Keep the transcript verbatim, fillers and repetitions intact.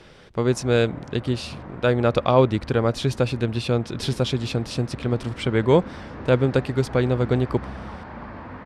Powiedzmy jakieś, dajmy na to Audi, które ma trzysta siedemdziesiąt, trzysta sześćdziesiąt tysięcy kilometrów przebiegu, to ja bym takiego spalinowego nie kupił.